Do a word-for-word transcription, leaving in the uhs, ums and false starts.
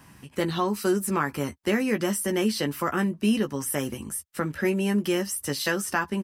Then Whole Foods Market. They're your destination for unbeatable savings. From premium gifts to show-stopping